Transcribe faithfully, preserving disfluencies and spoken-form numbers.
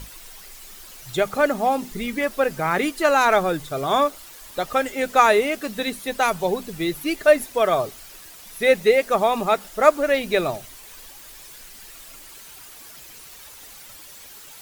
जखन हम फ्रीवे पर गाड़ी चला रहल छलहुँ तखन एकाएक दृश्यता बहुत बेसी खसि पड़ल। से देख हम हतप्रभ रहि गेलहुँ।